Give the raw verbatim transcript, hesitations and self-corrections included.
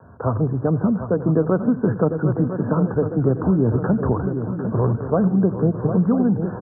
trafen sich am Samstag in der Französisstadt zum Zusammentreffen der Bruyère Kantore. Rund zweihundert Mädchen und Jungen